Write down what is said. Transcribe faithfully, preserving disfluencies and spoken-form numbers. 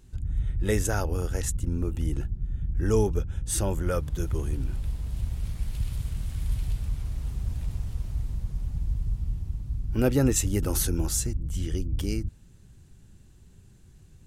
Les arbres restent immobiles. L'aube s'enveloppe de brume. On a bien essayé d'ensemencer, d'irriguer,